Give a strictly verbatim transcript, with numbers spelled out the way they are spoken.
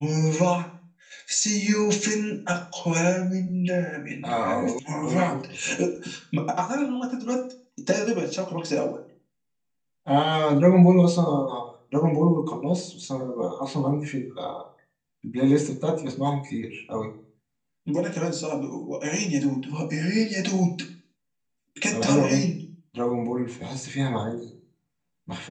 وضع سيوف اقوى منا من اه بعض. اعتقد ان هم دلوقتي تقريبا شبكه المركز الاول. آه دراجون بول اصلا، دراجون بول والقناص، بس انا اصلا عندي في ال- البلاي ليست بتاعتي بسمعهم كتير قوي. وانا كمان صعب واقعين يا دود، واقعين يا دود انا بجد، بحب واقعين. دراجون بول، في حاسس فيها معاني مخفية